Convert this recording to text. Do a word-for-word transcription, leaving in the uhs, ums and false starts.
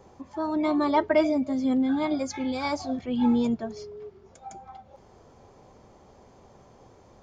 Fue una mala presentación en el desfile de sus regimientos.